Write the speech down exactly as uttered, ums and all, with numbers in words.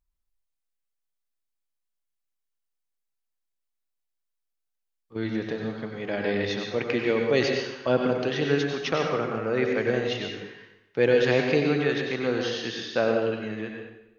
Uy, yo tengo que mirar eso, porque yo pues, o de pronto sí lo he escuchado, pero no lo diferencio. Pero ¿sabe qué digo yo? Es que los estadounidenses,